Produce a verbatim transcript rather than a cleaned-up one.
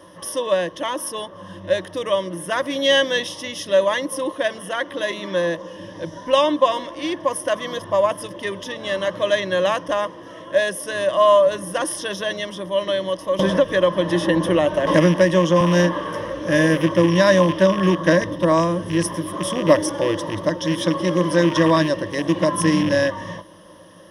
Psułę czasu, którą zawiniemy ściśle łańcuchem, zakleimy plombą i postawimy w Pałacu w Kiełczynie na kolejne lata z, o, z zastrzeżeniem, że wolno ją otworzyć dopiero po dziesięciu latach. Ja bym powiedział, że one wypełniają tę lukę, która jest w usługach społecznych, tak? Czyli wszelkiego rodzaju działania takie edukacyjne,